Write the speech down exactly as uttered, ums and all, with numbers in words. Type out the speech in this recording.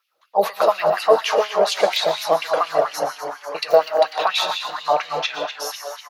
Overcoming cultural restrictions under communism, he developed a passion for modern jazz.